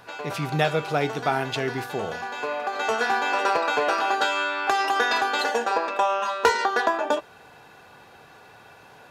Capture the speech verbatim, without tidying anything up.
if you've never played the banjo before.